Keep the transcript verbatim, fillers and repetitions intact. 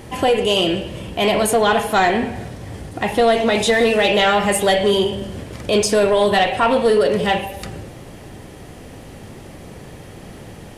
Play the game, and it was a lot of fun. I feel like my journey right now has led me into a role that I probably wouldn't have